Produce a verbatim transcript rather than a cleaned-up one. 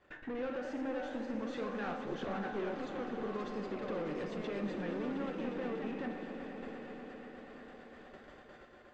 Μιλώντας σήμερα στους δημοσιογράφους, ο αναπληρωτής πρωθυπουργός της Βικτόριας, James Merlino, είπε ότι ήταν